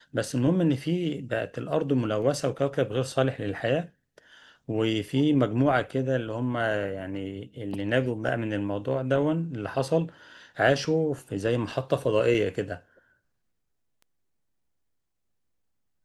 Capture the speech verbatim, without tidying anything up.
بس المهم ان في بقت الارض ملوثه وكوكب غير صالح للحياه. وفي مجموعه كده اللي هم يعني اللي نجوا بقى من الموضوع دون اللي حصل، عاشوا في زي محطه فضائيه كده.